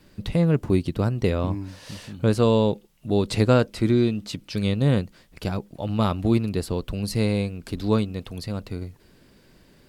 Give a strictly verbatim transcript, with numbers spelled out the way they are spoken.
퇴행을 보이기도 한대요. 음, 음. 그래서 뭐 제가 들은 집 중에는 이렇게 아, 엄마 안 보이는 데서 동생 이렇게 누워 있는 동생한테